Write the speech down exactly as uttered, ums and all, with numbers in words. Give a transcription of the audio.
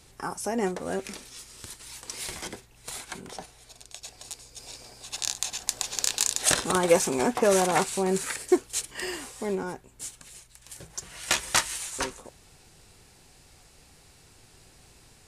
outside envelope. Well, I guess I'm going to peel that off when we're not. Pretty cool.